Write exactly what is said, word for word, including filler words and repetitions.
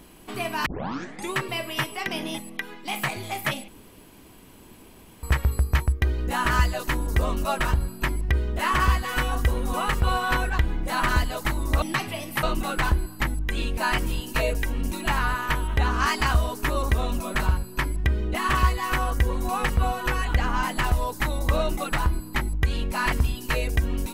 Do Mary the minute. Listen, listen. Dahalo kuhongora. Dahalo kuhongora. Dahalo kuhongora. My friends kuhongora. Tika ninge fundula. Dahalo kuhongora. Dahalo kuhongora. Dahalo kuhongora. Tika ninge fundula.